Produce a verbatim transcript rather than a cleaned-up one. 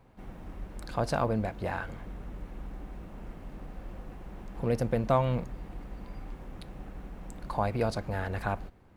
เขาจะเอาเป็นแบบอย่างผมเลยจำเป็นต้องขอให้พี่ออกจากงานนะครับ